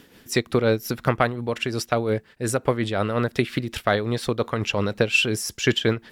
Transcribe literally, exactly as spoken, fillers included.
które w kampanii wyborczej zostały zapowiedziane. One w tej chwili trwają, nie są dokończone też z przyczyn